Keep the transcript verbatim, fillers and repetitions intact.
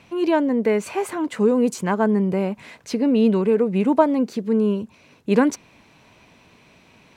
생일이었는데 세상 조용히 지나갔는데 지금 이 노래로 위로받는 기분이 이런